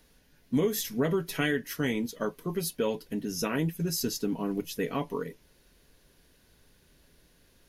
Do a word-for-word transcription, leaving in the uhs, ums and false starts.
Most rubber-tired trains are purpose-built and designed for the system on which they operate.